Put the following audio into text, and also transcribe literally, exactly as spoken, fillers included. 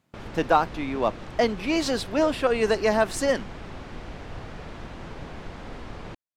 to doctor you up. And Jesus will show you that you have sin.